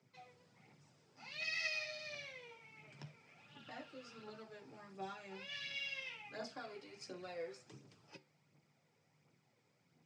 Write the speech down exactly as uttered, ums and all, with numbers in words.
Back is a little bit more volume. That's probably due to layers.